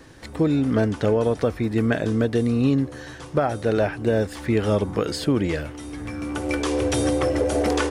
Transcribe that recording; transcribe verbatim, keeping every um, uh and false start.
كل من تورط في دماء المدنيين بعد الأحداث في غرب سوريا.